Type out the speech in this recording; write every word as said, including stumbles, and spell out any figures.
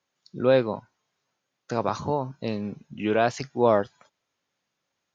Luego, trabajó en "Jurassic World".